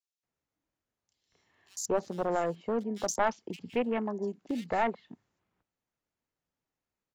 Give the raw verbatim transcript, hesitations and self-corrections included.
Я собрала еще один топаз и теперь я могу идти дальше.